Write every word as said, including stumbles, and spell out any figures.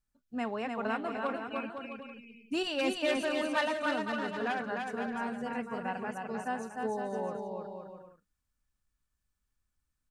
Me voy acordando, porque sí, es que soy muy mala con los nombres. Yo la verdad soy más de recordar las cosas por